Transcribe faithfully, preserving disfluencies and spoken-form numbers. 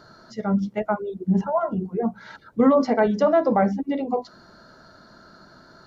이런 기대감이 있는 상황이고요. 물론 제가 이전에도 말씀드린 것처럼